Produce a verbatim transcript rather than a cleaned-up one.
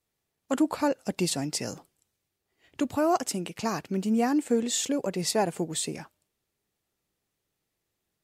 og du er kold og desorienteret. Du prøver at tænke klart, men din hjerne føles sløv, og det er svært at fokusere.